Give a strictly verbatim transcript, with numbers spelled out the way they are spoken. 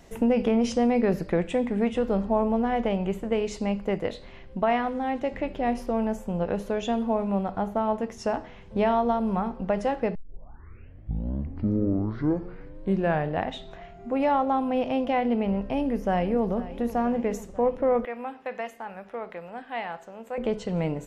Genişleme gözükür çünkü vücudun hormonal dengesi değişmektedir. Bayanlarda kırk yaş sonrasında östrojen hormonu azaldıkça yağlanma, bacak ve ilerler. Bu yağlanmayı engellemenin en güzel yolu düzenli bir spor programı ve beslenme programını hayatınıza geçirmeniz.